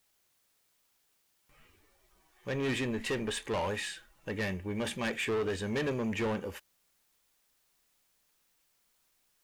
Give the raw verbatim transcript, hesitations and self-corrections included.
When using the timber splice, again, we must make sure there's a minimum joint of